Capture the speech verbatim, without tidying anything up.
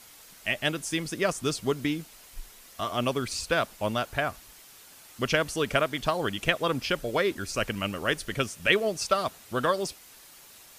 And it seems that, yes, this would be a another step on that path, which absolutely cannot be tolerated. You can't let them chip away at your Second Amendment rights because they won't stop, regardless